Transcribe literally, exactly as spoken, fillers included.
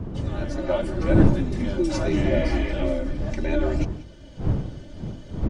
Commander.